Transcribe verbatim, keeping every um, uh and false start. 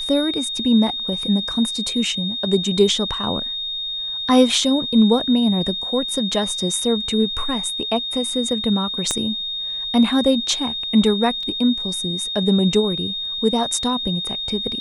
Third is to be met with in the constitution of the judicial power. I have shown in what manner the courts of justice serve to repress the excesses of democracy, and how they check and direct the impulses of the majority without stopping its activity.